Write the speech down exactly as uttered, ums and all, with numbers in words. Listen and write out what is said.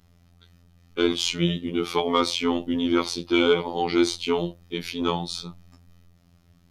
Elle suit une formation universitaire en gestion et finance.